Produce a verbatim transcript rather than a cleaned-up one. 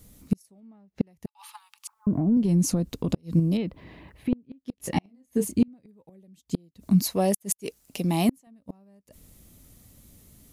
wieso man vielleicht eine offene Beziehung eingehen sollte oder eben nicht, finde ich, gibt es eines, das immer über allem steht. Und zwar ist das die gemeinsame Arbeit